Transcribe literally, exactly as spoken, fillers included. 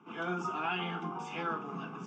Because I am terrible at this.